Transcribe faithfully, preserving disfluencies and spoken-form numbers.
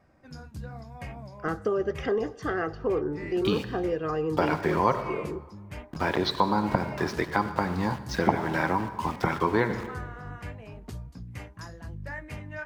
A doedd y caniatâd hwn ddim yn cael ei roi yn para peor, varios comandantes de campaña se rebelaron contra el gobierno.